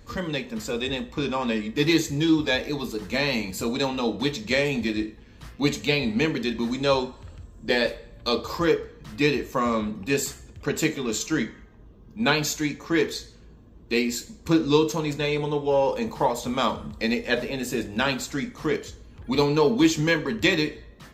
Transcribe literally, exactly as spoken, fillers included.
incriminate themselves. They didn't put it on there. They just knew that it was a gang. So we don't know which gang did it, which gang member did it, but we know that a Crip did it from this particular street. ninth Street Crips. They put Lil Tony's name on the wall and crossed him out. And it, at the end it says ninth Street Crips. We don't know which member did it,